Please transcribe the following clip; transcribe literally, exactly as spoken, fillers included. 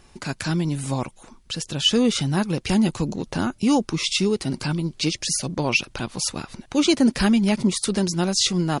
kamień w worku. Przestraszyły się nagle piania koguta i opuściły ten kamień gdzieś przy soborze prawosławnym. Później ten kamień jakimś cudem znalazł się na